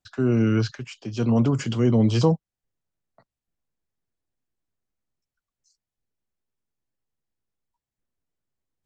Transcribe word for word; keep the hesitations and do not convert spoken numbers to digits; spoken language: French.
Est-ce que, est-ce que tu t'es déjà demandé où tu te voyais dans dix ans?